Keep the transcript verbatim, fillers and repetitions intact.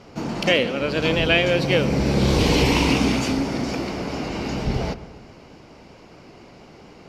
Oke, pada saat ini lain bosku.